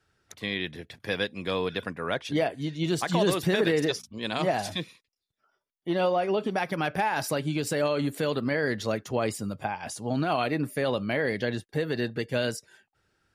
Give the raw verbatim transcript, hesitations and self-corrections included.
opportunity to, to pivot and go a different direction. Yeah, you, you just I call you just those pivoted, pivots, just, you know. Yeah. You know, like looking back at my past, like you could say, "Oh, you failed a marriage like twice in the past." Well, no, I didn't fail a marriage. I just pivoted because